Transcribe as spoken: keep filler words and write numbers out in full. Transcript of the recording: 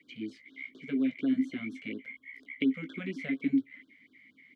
to the wetland soundscape. April twenty-second,